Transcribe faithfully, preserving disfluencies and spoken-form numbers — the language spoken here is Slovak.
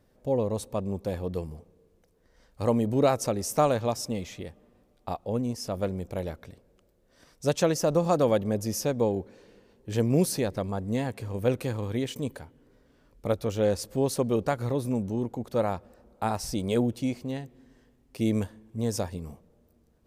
polorozpadnutého domu. Hromy burácali stále hlasnejšie a oni sa veľmi preľakli. Začali sa dohadovať medzi sebou, že musia tam mať nejakého veľkého hriešnika, pretože spôsobil tak hroznú búrku, ktorá asi neutíchne, kým nezahynú.